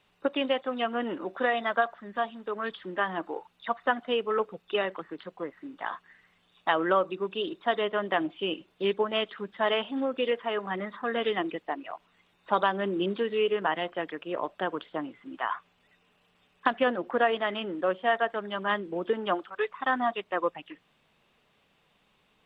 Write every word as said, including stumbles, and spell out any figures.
푸틴 대통령은 우크라이나가 군사 행동을 중단하고 협상 테이블로 복귀할 것을 촉구했습니다. 아울러 미국이 이 차 대전 당시 일본에 두 차례 핵무기를 사용하는 선례를 남겼다며 서방은 민주주의를 말할 자격이 없다고 주장했습니다. 한편 우크라이나는 러시아가 점령한 모든 영토를 탈환하겠다고 밝혔습니다.